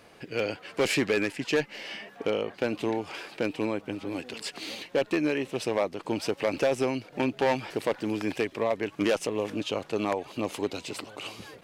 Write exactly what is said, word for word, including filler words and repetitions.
vor fi benefice pentru, pentru noi, pentru noi toți. Iar tinerii trebuie să vadă cum se plantează un, un pom, că foarte mulți dintre ei probabil în viața lor niciodată n-au, n-au făcut acest lucru.